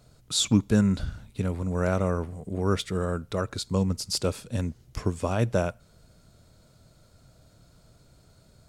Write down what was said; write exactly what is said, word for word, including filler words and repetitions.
swoop in, you know, when we're at our worst or our darkest moments and stuff, and provide that